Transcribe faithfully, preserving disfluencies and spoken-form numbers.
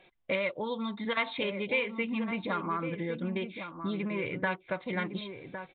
E, olumlu güzel şeyleri zihnimde canlandırıyordum. Bir yirmi dakika falan